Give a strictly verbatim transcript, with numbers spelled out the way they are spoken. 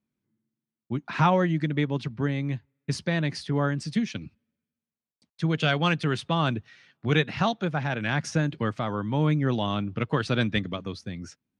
how are you going to be able to bring Hispanics to our institution? To which I wanted to respond, would it help if I had an accent or if I were mowing your lawn? But of course, I didn't think about those things.